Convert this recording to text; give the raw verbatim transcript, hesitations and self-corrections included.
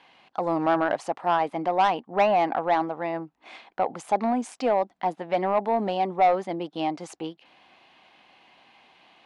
A low murmur of surprise and delight ran around the room, but was suddenly stilled as the venerable man rose and began to speak.